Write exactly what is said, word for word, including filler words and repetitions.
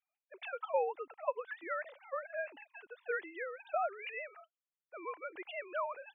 To hold the public's hearing for an end to the thirty-year Assad regime, the movement became known as